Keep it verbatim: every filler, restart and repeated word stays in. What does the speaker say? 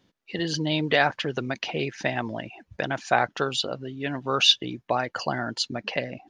It is named after the Mackay family, benefactors of the University by Clarence Mackay.